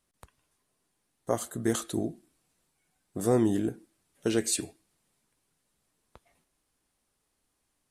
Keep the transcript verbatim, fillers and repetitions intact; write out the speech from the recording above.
Parc Berthaud, vingt mille Ajaccio